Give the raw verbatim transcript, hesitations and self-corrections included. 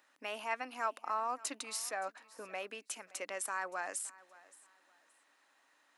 May heaven help all to do so who may be tempted as I was.